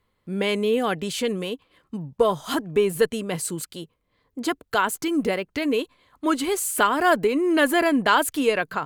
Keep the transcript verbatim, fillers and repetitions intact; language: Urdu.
میں نے آڈیشن میں بہت بے عزتی محسوس کی جب کاسٹنگ ڈائریکٹر نے مجھے سارا دن نظر انداز کیے رکھا۔